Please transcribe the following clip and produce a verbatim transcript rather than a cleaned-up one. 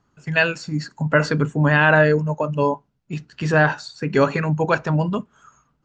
Al final, si comprarse perfumes árabes, uno cuando quizás se quedó ajeno un poco a este mundo,